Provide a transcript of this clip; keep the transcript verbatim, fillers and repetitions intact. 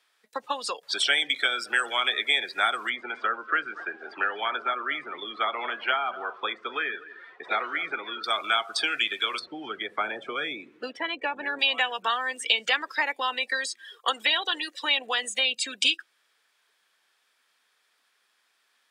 proposal. It's a shame because marijuana, again, is not a reason to serve a prison sentence. Marijuana is not a reason to lose out on a job or a place to live. It's not a reason to lose out an opportunity to go to school or get financial aid. Lieutenant Governor Mandela Barnes and Democratic lawmakers unveiled a new plan Wednesday to decrease